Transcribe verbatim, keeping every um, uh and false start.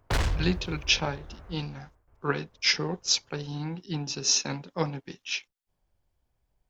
Little child in red shorts playing in the sand on a beach.